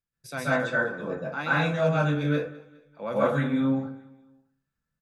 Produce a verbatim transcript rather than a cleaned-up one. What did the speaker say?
sign chart with it. I know how to do it. However you